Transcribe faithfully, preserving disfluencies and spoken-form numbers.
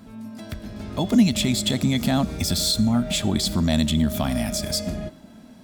Opening a Chase checking account is a smart choice for managing your finances.